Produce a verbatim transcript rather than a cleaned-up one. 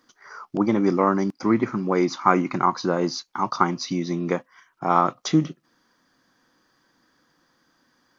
we're going to be learning three different ways how you can oxidize alkynes using uh, two